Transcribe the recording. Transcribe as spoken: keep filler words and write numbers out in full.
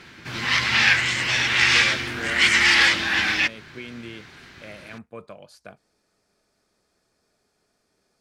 e quindi è un po' tosta.